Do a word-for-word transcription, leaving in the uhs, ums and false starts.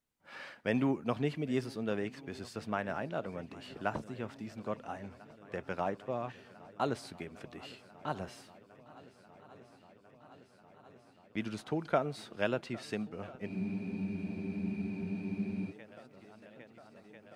Wenn du noch nicht mit Jesus unterwegs bist, ist das meine Einladung an dich. Lass dich auf diesen Gott ein, der bereit war, alles zu geben für dich. Alles. Wie du das tun kannst, relativ simpel. In